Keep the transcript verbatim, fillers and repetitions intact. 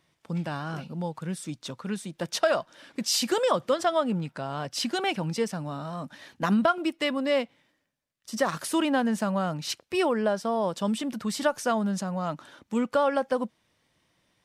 본다. 네. 뭐 그럴 수 있죠. 그럴 수 있다 쳐요. 지금이 어떤 상황입니까? 지금의 경제 상황. 난방비 때문에 진짜 악소리 나는 상황. 식비 올라서 점심도 도시락 싸오는 상황. 물가 올랐다고